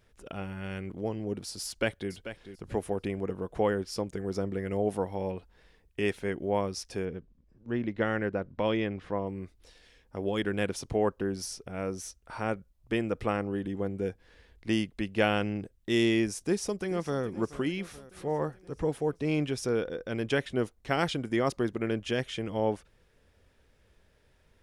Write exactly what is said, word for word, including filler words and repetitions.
and one would have suspected, suspected the Pro fourteen would have required something resembling an overhaul if it was to really garner that buy-in from a wider net of supporters, as had been the plan really when the league began. Is this something of a reprieve for the Pro fourteen, just a, an injection of cash into the Ospreys, but an injection of